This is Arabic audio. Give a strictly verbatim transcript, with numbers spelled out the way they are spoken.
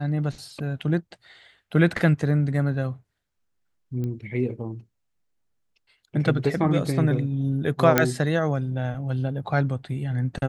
يعني بس توليت توليت كان ترند جامد أوي. مم، دي حقيقة فعلا. أنت بتحب تسمع بتحب مين تاني أصلا طيب؟ الإيقاع اه. السريع ولا ولا الإيقاع البطيء؟ يعني أنت